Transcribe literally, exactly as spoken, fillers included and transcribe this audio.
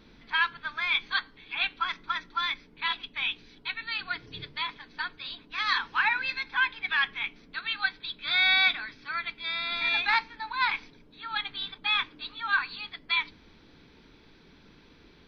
Top of the list. A plus plus plus. Happy face. Everybody wants to be the best at something. Yeah, why are we even talking about this? Nobody wants to be good or sort of good. You're the best in the West. You want to be the best, and you are. You're the best.